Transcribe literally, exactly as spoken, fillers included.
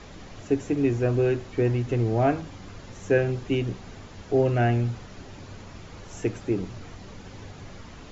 sixteen December twenty twenty-one, seventeen oh nine sixteen.